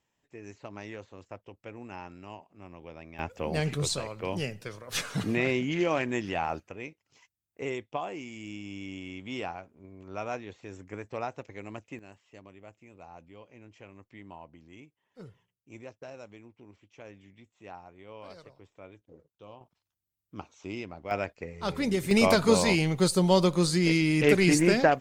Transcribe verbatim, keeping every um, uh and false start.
Insomma, io sono stato per un anno, non ho guadagnato neanche un soldo, niente proprio. Né io e né gli altri. E poi via, la radio si è sgretolata perché una mattina siamo arrivati in radio e non c'erano più i mobili. Mm. In realtà era venuto un ufficiale giudiziario Vero. a sequestrare tutto. Ma sì, ma guarda che... Ah, quindi è finita poco... così, in questo modo così è, triste? È finita